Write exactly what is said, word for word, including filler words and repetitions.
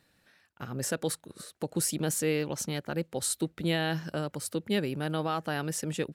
A my se pokusíme si vlastně tady postupně, postupně vyjmenovat a já myslím, že